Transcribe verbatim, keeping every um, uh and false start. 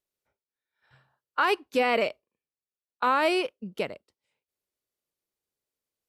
I get it. I get it.